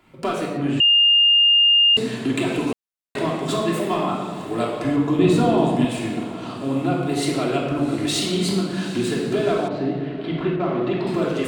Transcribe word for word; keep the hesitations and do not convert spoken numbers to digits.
Pas cette mesure de cartographie quatre-vingts pour cent des fonds marins, pour la pure connaissance, bien sûr. On appréciera l'aplomb et le cynisme de cette belle avancée qui prépare le découpage des